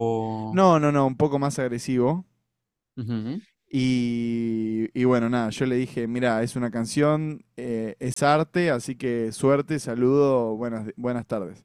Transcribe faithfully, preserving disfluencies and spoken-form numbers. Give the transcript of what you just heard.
O... No, no, no, un poco más agresivo. Ujú. Y, y bueno, nada, yo le dije, mira, es una canción, eh, es arte, así que suerte, saludo, buenas, buenas tardes.